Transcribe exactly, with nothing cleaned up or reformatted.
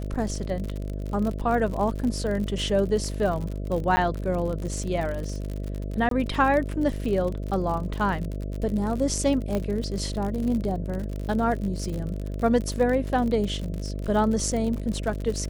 precedent on the part of all concerned to show this film, The Wild Girl of the Sierras, and I retired from the field a long time. But now this same Eggers is starting in Denver an art museum from its very foundations, but on the same constructive scale.